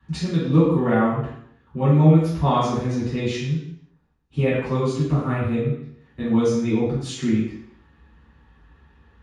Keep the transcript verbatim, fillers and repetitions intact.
timid look around, one moment's pause of hesitation. He had closed it behind him and was in the open street.